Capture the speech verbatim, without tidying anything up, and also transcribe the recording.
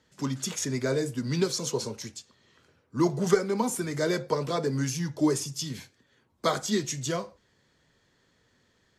politique sénégalaise de mille neuf cent soixante-huit. Le gouvernement sénégalais prendra des mesures coercitives. Parti étudiant,